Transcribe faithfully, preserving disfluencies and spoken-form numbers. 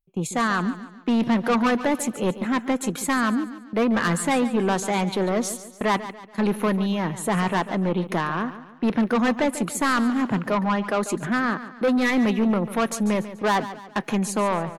ที่สามปีหนึ่งพันเก้าร้อยแปดสิบเอ็ด ถึงแปดสิบสามได้มาอาศัยอยู่ลอสแอนเจลิสรัฐแคลิฟอร์เนียสหรัฐอเมริกาปีหนึ่งพันเก้าร้อยแปดสิบสาม ถึงหนึ่งพันเก้าร้อยเก้าสิบห้าได้ย้ายมาอยู่เมืองฟอร์ตสมิธรัฐอาร์เคนซอส